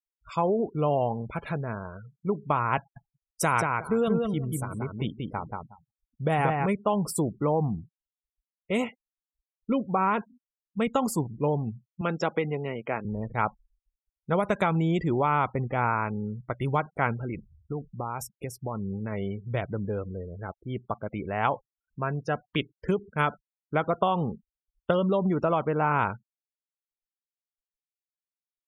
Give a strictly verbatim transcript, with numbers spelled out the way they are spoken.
เขาลองพัฒนาลูกบาสจากเครื่องพิมพ์สามมิติครับแบบไม่ต้องสูบลมเอ๊ะลูกบาสไม่ต้องสูบลมมันจะเป็นยังไงกันนะครับนวัตกรรมนี้ถือว่าเป็นการปฏิวัติการผลิตลูกบาสเกตบอลในแบบเดิมๆเลยนะครับที่ปกติแล้วมันจะปิดทึบครับแล้วก็ต้องเติมลมอยู่ตลอดเวลา